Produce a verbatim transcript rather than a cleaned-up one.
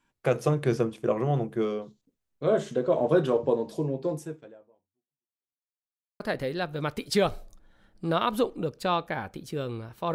quatre cinq, ça me suffit largement. Donc, euh, Ouais, je suis d'accord. En fait, genre pendant trop longtemps, tu sais, fallait avoir. Có thể thấy là về mặt thị trường nó áp dụng được cho cả thị trường Forex